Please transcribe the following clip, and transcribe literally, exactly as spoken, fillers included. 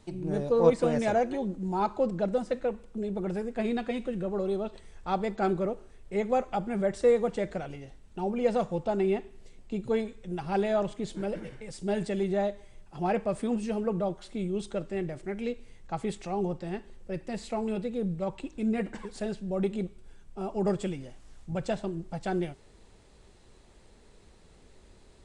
मेरे को वही समझ नहीं आ रहा है कि वो माँ को गर्दन से कर, नहीं पकड़ सकते, कहीं ना कहीं कुछ गड़बड़ हो रही है। बस आप एक काम करो, एक बार अपने वेट से एक बार चेक करा लीजिए। नॉर्मली ऐसा होता नहीं है कि कोई नहा ले और उसकी स्मेल स्मेल चली जाए। हमारे परफ्यूम्स जो हम लोग डॉग्स की यूज़ करते हैं डेफिनेटली काफ़ी स्ट्रांग होते हैं, पर इतने स्ट्रांग नहीं होते कि डॉग की इननेट सेंस बॉडी की ओडर चली जाए, बच्चा पहचान नहीं।